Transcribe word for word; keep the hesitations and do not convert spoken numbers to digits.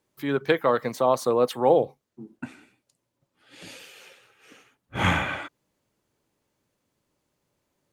for you to pick Arkansas, so let's roll.